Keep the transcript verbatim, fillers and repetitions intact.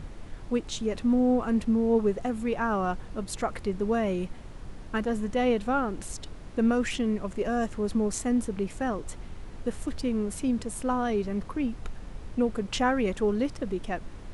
which yet more and more with every hour obstructed the way, and as the day advanced, the motion of the earth was more sensibly felt, the footing seemed to slide and creep, nor could chariot or litter be kept